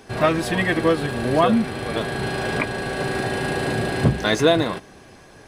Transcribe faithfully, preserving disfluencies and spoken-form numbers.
Tá the sitting at the one. Nice landing.